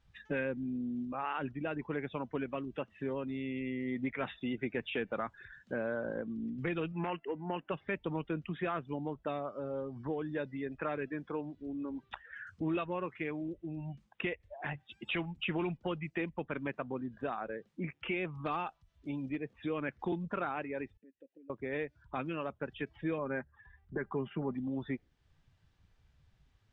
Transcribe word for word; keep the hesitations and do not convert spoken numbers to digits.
ehm, al di là di quelle che sono poi le valutazioni di classifica eccetera, ehm, vedo molto, molto affetto, molto entusiasmo, molta eh, voglia di entrare dentro un, un, un lavoro che, un, un, che eh, c'è un, ci vuole un po' di tempo per metabolizzare, il che va in direzione contraria rispetto a quello che è almeno la percezione del consumo di musica